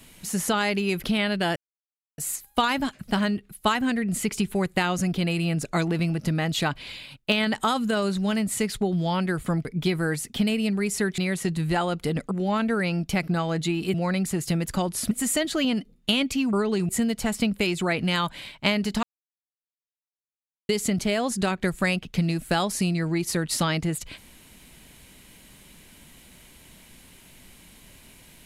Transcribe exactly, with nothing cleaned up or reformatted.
Society of Canada, five hundred sixty-four thousand Canadians are living with dementia. And of those, one in six will wander from givers. Canadian researchers have developed a wandering technology in warning system. It's called, it's essentially an anti-early. It's in the testing phase right now. And to talk this entails, Doctor Frank Knuffel, senior research scientist